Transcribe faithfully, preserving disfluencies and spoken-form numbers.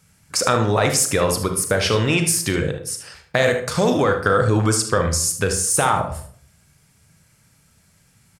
on life skills with special needs students. I had a coworker who was from the South.